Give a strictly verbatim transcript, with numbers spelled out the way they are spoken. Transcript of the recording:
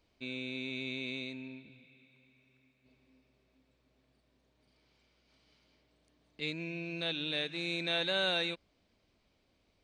إن الذين لا